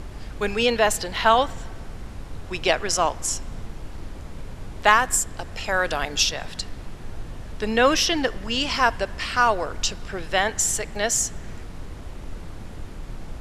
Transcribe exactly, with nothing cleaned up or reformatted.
When we invest in health, we get results. That's a paradigm shift. The notion that we have the power to prevent sickness